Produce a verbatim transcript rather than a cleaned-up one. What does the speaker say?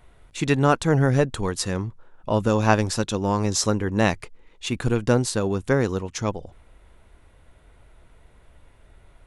She did not turn her head towards him, although having such a long and slender neck, she could have done so with very little trouble.